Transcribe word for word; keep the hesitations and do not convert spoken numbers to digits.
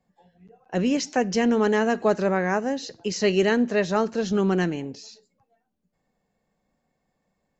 Havia estat ja nomenada quatre vegades i seguiran tres altres nomenaments.